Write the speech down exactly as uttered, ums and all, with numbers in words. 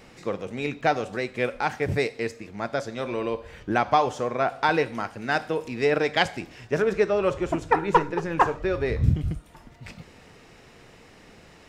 dos mil, K dos Breaker, A G C Estigmata, Señor Lolo, La Pau Sorra, Alex Magnato y D R Casti. Ya sabéis que todos los que os suscribís e entréis en el sorteo de